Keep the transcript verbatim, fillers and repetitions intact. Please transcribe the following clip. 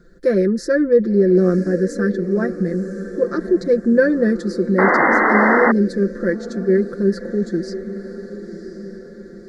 Game, so readily alarmed by the sight of white men, will often take no notice of natives, allowing them to approach to very close quarters.